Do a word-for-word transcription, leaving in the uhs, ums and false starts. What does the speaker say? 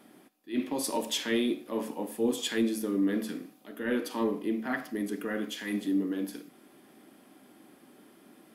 The impulse of, change, of, of force changes the momentum. A greater time of impact means a greater change in momentum.